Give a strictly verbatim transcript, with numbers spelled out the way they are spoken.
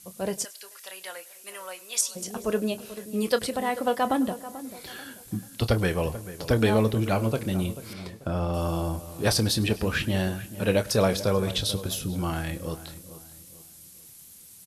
receptu, který dali minulý měsíc a podobně. Mně to připadá jako velká banda. To tak bývalo. To tak bývalo, to už dávno tak není. Uh, já si myslím, že plošně redakce lifestyleových časopisů mají od